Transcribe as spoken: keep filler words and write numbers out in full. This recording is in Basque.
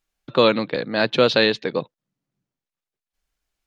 Beharko genuke, mehatxua saihesteko.